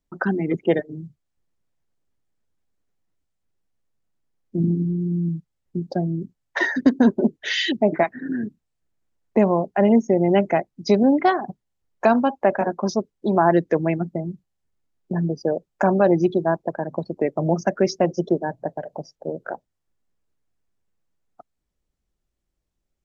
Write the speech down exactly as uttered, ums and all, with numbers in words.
わかんないですけどね。うーん。本当に。なんか、でも、あれですよね。なんか、自分が頑張ったからこそ今あるって思いません？なんでしょう。頑張る時期があったからこそというか、模索した時期があったからこそというか。